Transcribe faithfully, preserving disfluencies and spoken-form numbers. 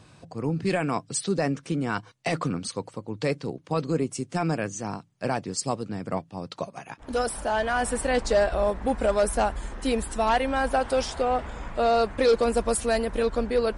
Korumpirano, studentkinja Ekonomskog fakulteta u Podgorici Tamara za Radio Slobodna Evropa odgovara. Dosta nas se sreće upravo sa tim stvarima, zato što prilikom zaposlenja, prilikom bilo